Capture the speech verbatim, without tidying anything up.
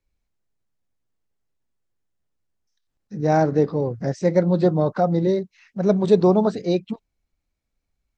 यार देखो, वैसे अगर मुझे मौका मिले, मतलब मुझे दोनों में से एक चूज,